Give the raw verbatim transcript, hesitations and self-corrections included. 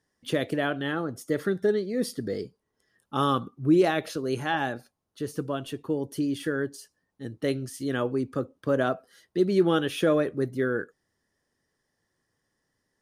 check it out now. It's different than it used to be. Um, we actually have just a bunch of cool t-shirts and things, you know, we put, put up. Maybe you want to show it with your